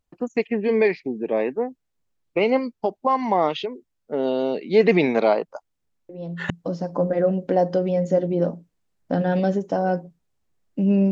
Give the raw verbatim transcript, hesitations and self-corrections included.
sekiz bin beş yüz liraydı. Benim toplam maaşım e, yedi bin liraydı. Bien, o sea, comer un plato bien servido. O sea, nada más estaba mm,